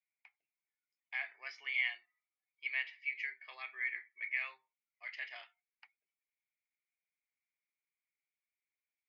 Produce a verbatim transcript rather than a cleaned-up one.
At Wesleyan, he met future collaborator Miguel Arteta.